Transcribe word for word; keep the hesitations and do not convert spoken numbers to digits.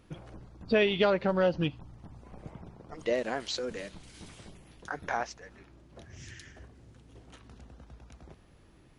Tay, you gotta come res me. I'm dead. I'm so dead. I'm past dead, dude.